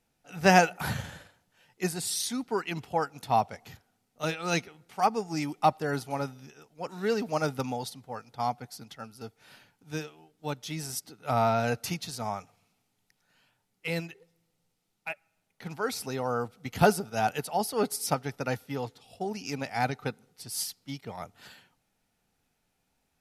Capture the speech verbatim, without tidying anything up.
that is a super important topic. Like, like probably up there is one of the, what really one of the most important topics in terms of the what Jesus uh, teaches on. And I, conversely, or because of that, it's also a subject that I feel wholly inadequate to speak on.